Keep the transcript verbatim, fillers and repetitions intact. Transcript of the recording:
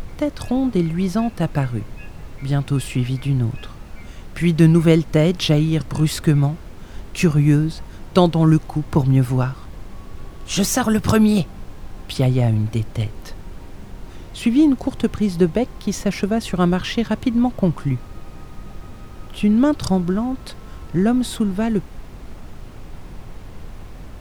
tête ronde et luisante apparut, bientôt suivie d'une autre. Puis de nouvelles têtes jaillirent brusquement, curieuses, tendant le cou pour mieux voir. « Je sors le premier !» piailla une des têtes. Suivit une courte prise de bec qui s'acheva sur un marché rapidement conclu. D'une main tremblante, l'homme souleva le